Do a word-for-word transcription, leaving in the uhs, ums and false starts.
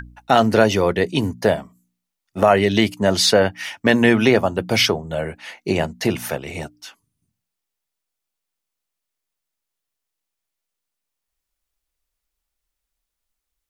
Andra gör det inte. Varje liknelse med nu levande personer är en tillfällighet.